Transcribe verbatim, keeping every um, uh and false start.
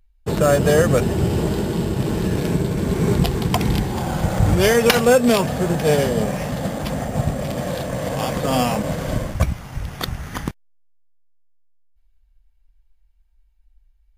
side there, but and there's our lead melt for today. Awesome.